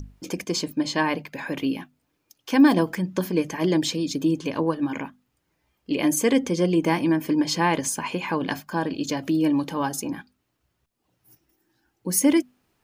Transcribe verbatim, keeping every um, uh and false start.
لتكتشف مشاعرك بحرية، كما لو كنت طفل يتعلم شيء جديد لأول مرة، لأن سر التجلي دائما في المشاعر الصحيحة والأفكار الإيجابية المتوازنة. وسر